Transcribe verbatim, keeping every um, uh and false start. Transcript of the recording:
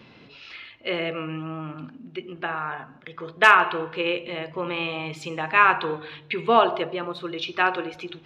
Va ricordato che eh, come sindacato più volte abbiamo sollecitato l'istituzione